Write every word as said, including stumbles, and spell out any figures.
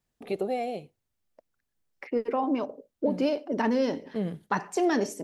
기도 해. 그러면 응, 어디? 나는 응, 맛집만 있으면